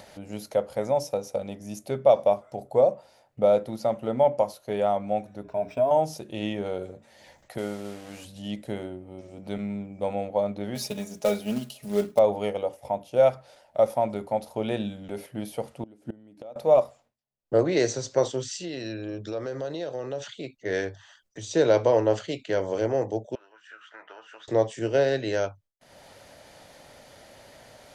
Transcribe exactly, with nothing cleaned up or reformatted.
Jusqu'à présent, ça, ça n'existe pas. Par, pourquoi? Bah, tout simplement parce qu'il y a un manque de confiance et euh, que je dis que de- dans mon point de vue, c'est les États-Unis qui ne veulent pas ouvrir leurs frontières afin de contrôler le flux, surtout le flux migratoire. Ben oui, et ça se passe aussi euh, de la même manière en Afrique. Euh, Tu sais, là-bas en Afrique, il y a vraiment beaucoup de ressources, de ressources naturelles. Il y a